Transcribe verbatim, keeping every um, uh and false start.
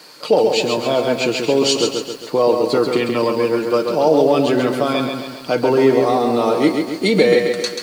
close, you know, half inches close to twelve to thirteen millimeters, but all the ones you're going to find, I believe, on uh, e eBay